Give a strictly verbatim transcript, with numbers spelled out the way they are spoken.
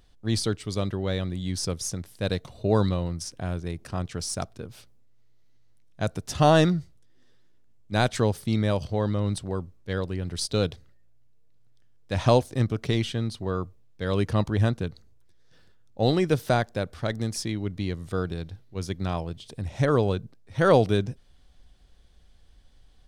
research was underway on the use of synthetic hormones as a contraceptive. At the time, natural female hormones were barely understood. The health implications were barely comprehended. Only the fact that pregnancy would be averted was acknowledged and heralded, heralded